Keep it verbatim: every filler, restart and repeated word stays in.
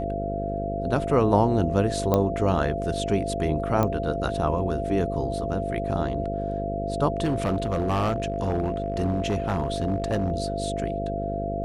and after a long and very slow drive, the streets being crowded at that hour with vehicles of every kind, stopped in front of a large, old, dingy house in Thames Street,